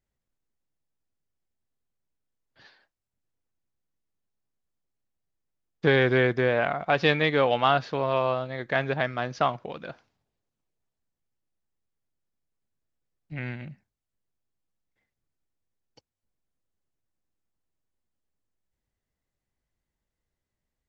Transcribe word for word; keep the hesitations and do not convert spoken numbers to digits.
对对对，而且那个我妈说那个甘蔗还蛮上火的。嗯，